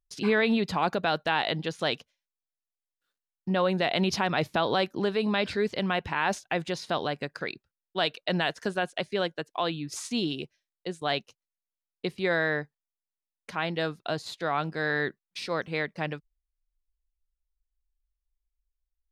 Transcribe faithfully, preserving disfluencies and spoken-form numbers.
hearing you talk about that and just like knowing that anytime I felt like living my truth in my past, I've just felt like a creep. Like, and that's because that's, I feel like that's all you see is like, if you're kind of a stronger, short haired kind of